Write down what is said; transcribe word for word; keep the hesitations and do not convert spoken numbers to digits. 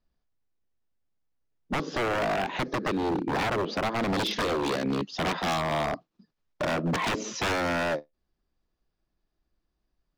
بص، هو حتة العربي بصراحة أنا ماليش فيها أوي يعني بصراحة. آه، بحس